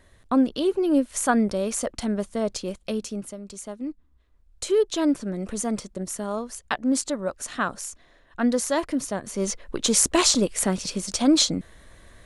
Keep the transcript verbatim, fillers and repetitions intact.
On the evening of Sunday, September thirtieth, eighteen seventy-seven, two gentlemen presented themselves at Mister Rooke's house, under circumstances which especially excited his attention.